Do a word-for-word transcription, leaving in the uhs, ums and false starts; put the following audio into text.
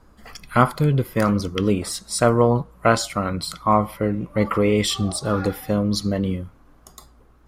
After the film's release, several restaurants offered recreations of the film's menu.